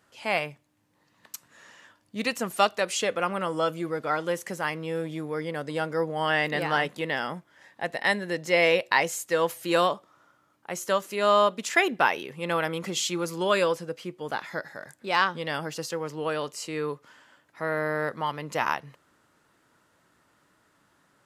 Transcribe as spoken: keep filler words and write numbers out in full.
okay, you did some fucked up shit, but I'm going to love you regardless because I knew you were, you know, the younger one. And, yeah. like, you know, at the end of the day, I still feel, I still feel betrayed by you. You know what I mean? Because she was loyal to the people that hurt her. Yeah. You know, her sister was loyal to her mom and dad.